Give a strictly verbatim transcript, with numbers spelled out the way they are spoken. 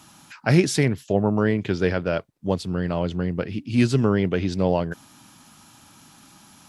I hate saying former Marine because they have that once a Marine, always Marine, but he, he is a Marine, but he's no longer.